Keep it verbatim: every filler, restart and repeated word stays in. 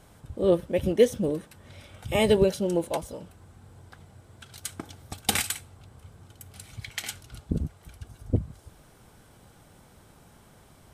Ooh, making this move. And the wings will move also.